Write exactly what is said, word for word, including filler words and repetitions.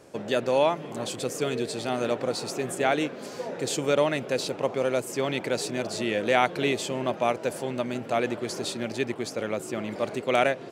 Biadò, l'associazione diocesana delle opere assistenziali che su Verona intesse proprio relazioni e crea sinergie. Le A C L I sono una parte fondamentale di queste sinergie, di queste relazioni, in particolare